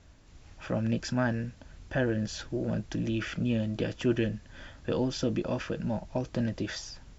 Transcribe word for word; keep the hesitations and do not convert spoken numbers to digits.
From next month, parents who want to live near their children will also be offered more alternatives.